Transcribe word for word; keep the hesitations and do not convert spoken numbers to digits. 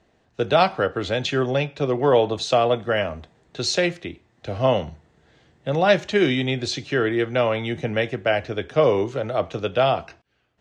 The dock represents your link to the world of solid ground, to safety, to home. In life, too, you need the security of knowing you can make it back to the cove and up to the dock.